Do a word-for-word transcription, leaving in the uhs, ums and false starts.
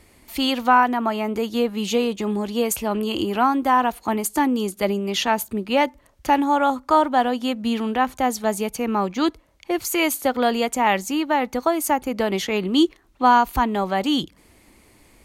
سفیر و نماینده ویژه جمهوری اسلامی ایران در افغانستان نیز در این نشست میگوید تنها راهکار برای بیرون رفت از وضعیت موجود حفظ استقلالیت ارضی و ارتقای سطح دانش علمی و فناوری